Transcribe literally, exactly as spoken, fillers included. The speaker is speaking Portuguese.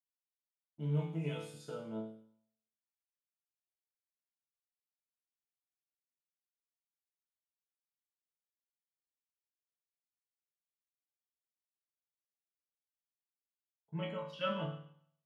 Não conheço, sinceramente. Como é que ele se chama?